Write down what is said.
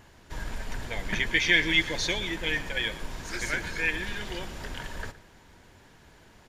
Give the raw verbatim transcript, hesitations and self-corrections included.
Non, mais j'ai pêché un joli poisson, il est à l'intérieur. C'est vrai. Je le vois.